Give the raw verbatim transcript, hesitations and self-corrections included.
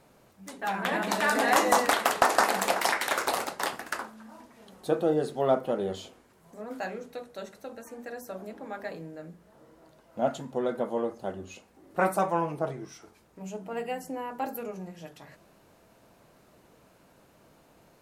Witamy. Witamy. Co to jest wolontariusz? Wolontariusz to ktoś, kto bezinteresownie pomaga innym. Na czym polega wolontariusz? Praca wolontariuszy może polegać na bardzo różnych rzeczach.